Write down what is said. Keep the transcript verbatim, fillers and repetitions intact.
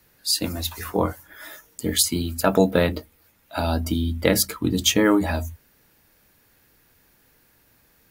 same as before. There's the double bed, uh, the desk with a chair. We have